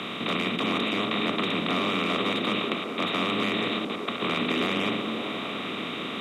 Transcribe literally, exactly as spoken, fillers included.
comportamiento masivo que se ha presentado a lo largo de estos pasados meses durante el año